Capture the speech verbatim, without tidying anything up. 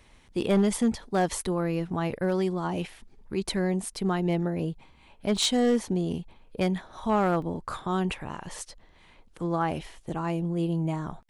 The innocent love story of my early life returns to my memory and shows me in horrible contrast the life that I am leading now.